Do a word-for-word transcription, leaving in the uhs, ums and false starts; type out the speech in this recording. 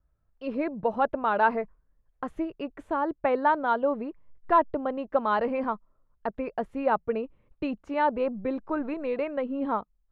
ਇਹ ਬਹੁਤ ਮਾੜਾ ਹੈ! ਅਸੀਂ ਇੱਕ ਸਾਲ ਪਹਿਲਾਂ ਨਾਲੋਂ ਵੀ ਘੱਟ ਮਨੀ ਕਮਾ ਰਹੇ ਹਾਂ ਅਤੇ ਅਸੀਂ ਆਪਣੇ ਟੀਚਿਆਂ ਦੇ ਬਿਲਕੁਲ ਵੀ ਨੇੜੇ ਨਹੀਂ ਹਾਂ।